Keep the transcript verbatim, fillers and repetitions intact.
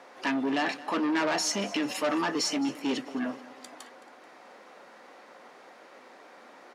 rectangular con una base en forma de semicírculo.